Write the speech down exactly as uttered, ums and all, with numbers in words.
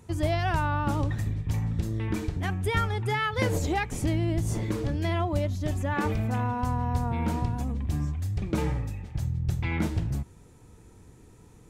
Is it all? Now down to Dallas, Texas, and then Wichita Falls.